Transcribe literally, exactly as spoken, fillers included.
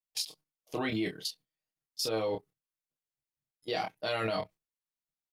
three years. So, yeah, I don't know.